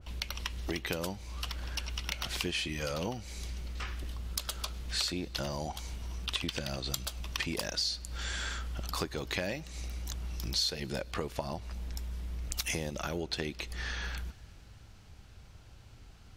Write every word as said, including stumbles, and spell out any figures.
Rico Officio C L two thousand P S. Uh, click OK and save that profile, and I will take